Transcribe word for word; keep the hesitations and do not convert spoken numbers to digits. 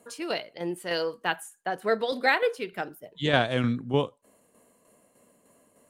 to it. And so that's, that's where bold gratitude comes in. Yeah. And we'll,